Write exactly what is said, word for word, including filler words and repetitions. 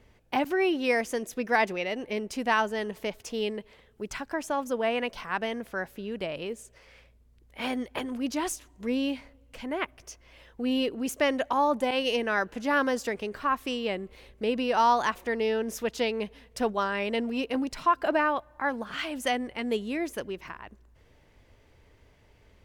Every year since we graduated in two thousand fifteen, we tuck ourselves away in a cabin for a few days, and and we just reconnect. We we spend all day in our pajamas drinking coffee, and maybe all afternoon switching to wine, and we and we talk about our lives and, and the years that we've had.